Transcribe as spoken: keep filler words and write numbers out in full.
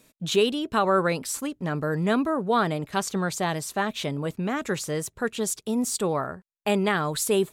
J D Power ranks Sleep Number number one in customer satisfaction with mattresses purchased in-store. And now save